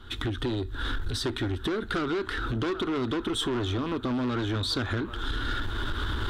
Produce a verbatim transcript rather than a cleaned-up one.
difficultés sécuritaires qu'avec d'autres d'autres sous-régions, notamment la région Sahel,